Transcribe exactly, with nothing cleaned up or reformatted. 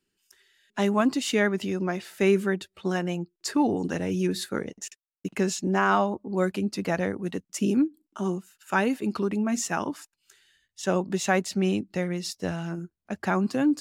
I want to share with you my favorite planning tool that I use for it, because now working together with a team of five, including myself. So besides me, there is the accountant